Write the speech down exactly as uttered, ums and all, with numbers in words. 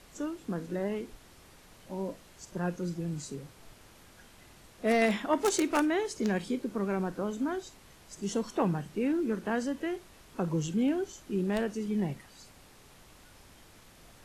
μας λέει ο Στράτος Διονυσίου. Ε, όπως είπαμε στην αρχή του προγραμματός μας, στις οκτώ Μαρτίου γιορτάζεται παγκοσμίως η ημέρα της γυναίκας.